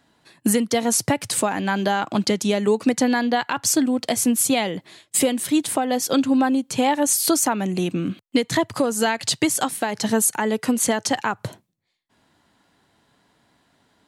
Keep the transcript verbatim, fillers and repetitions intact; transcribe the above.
sind der Respekt voreinander und der Dialog miteinander absolut essentiell für ein friedvolles und humanitäres Zusammenleben. Netrebko sagt bis auf Weiteres alle Konzerte ab.